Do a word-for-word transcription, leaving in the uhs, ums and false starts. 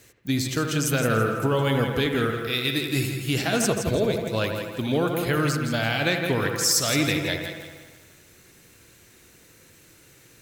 these churches that are growing or bigger, it, it, it, he has a point. Like, the more charismatic or exciting, I,